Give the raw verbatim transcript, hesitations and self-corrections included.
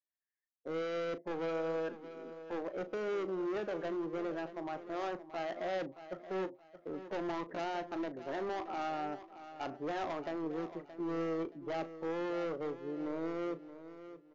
Et pour, euh, pour essayer mieux d'organiser les informations, ça aide, surtout pour mon cas, ça m'aide vraiment à, à bien organiser tout ce qui est diapo, résumé,